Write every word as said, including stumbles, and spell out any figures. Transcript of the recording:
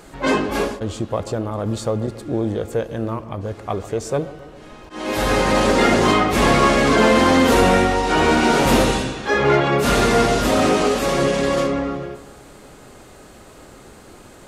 Je suis parti en Arabie Saoudite où j'ai fait un an avec Al Faisal.